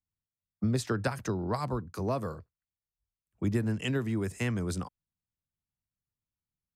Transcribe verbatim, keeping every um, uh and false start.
Mister Doctor Robert Glover. We did an interview with him. It was an